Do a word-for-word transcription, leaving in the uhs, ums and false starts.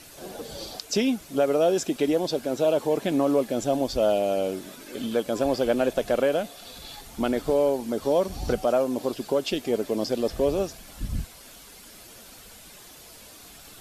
Sí, la verdad es que queríamos alcanzar a Jorge, no lo alcanzamos a, le alcanzamos a ganar esta carrera. Manejó mejor, prepararon mejor su coche, hay que reconocer las cosas.